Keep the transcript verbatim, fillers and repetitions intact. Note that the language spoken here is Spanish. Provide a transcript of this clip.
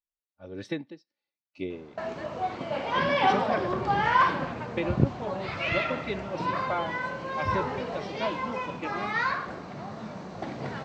adolescentes que, que son flagas, pero no, por, no porque no sepan hacer cuentas o tal, no, porque no.